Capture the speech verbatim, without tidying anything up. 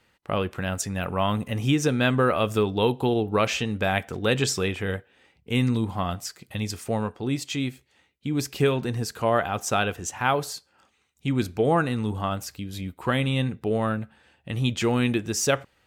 probably pronouncing that wrong, and he is a member of the local Russian-backed legislature in Luhansk, and he's a former police chief. He was killed in his car outside of his house. He was born in Luhansk. He was Ukrainian born, and he joined the separate